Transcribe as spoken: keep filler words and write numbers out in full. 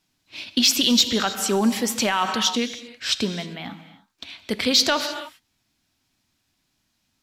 ist sie Inspiration für das Theaterstück Stimmen mehr. Der Christoph